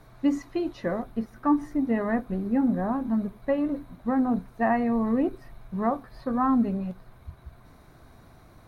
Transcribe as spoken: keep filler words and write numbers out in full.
This feature is considerably younger than the pale granodiorite rock surrounding it.